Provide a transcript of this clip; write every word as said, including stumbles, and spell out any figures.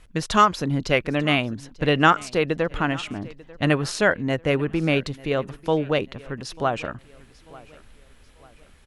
Miz Thompson had taken their names, but had not stated their punishment, and it was certain that they would be made to feel the full weight of her displeasure.